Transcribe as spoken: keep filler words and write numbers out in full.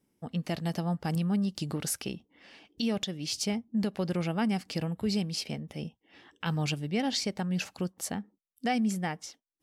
internetową pani Moniki Górskiej i oczywiście do podróżowania w kierunku Ziemi Świętej. A może wybierasz się tam już wkrótce? Daj mi znać.